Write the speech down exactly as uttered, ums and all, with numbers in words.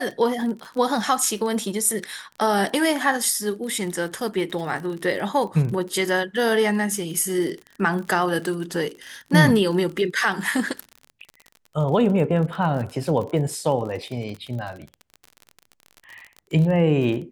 呃我很我很好奇一个问题，就是呃，因为它的食物选择特别多嘛，对不对？然后嗯我觉得热量那些也是蛮高的，对不对？那嗯，你有没有变胖？呃，我有没有变胖？其实我变瘦了，去去哪里？因为